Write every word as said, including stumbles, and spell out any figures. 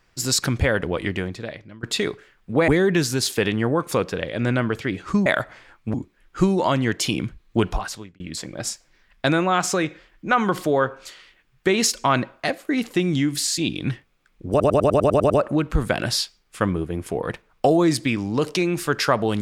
does this compare to what you're doing today? Number two, where, where does this fit in your workflow today? And then number three, who, where, who on your team would possibly be using this? And then lastly, number four, based on everything you've seen, what, what, what, what, what, what would prevent us from moving forward? Always be looking for trouble in